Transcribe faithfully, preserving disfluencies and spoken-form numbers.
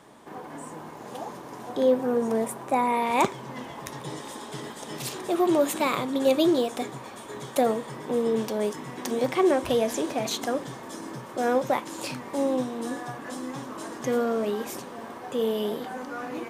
Eu vou mostrar... Eu vou mostrar a minha vinheta. Então, um, dois... Do meu canal, que é Yasmin Trash. Então, vamos lá. Um, dois, três...